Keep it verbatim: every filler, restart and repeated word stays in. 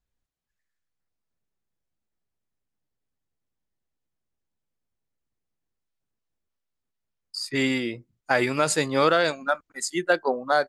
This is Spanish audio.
Sí, hay una señora en una mesita con una